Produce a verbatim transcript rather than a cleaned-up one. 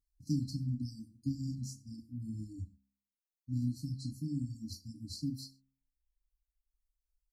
thinking about beans that were manufactured for us that were subs-